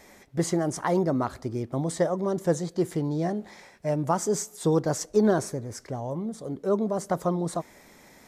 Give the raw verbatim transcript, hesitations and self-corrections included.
ein bisschen ans Eingemachte geht. Man muss ja irgendwann für sich definieren, ähm, was ist so das Innerste des Glaubens und irgendwas davon muss auch